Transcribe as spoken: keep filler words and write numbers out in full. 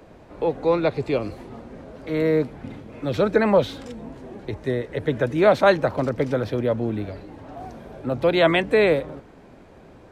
o con la gestión? Eh, nosotros tenemos este, expectativas altas con respecto a la seguridad pública. Notoriamente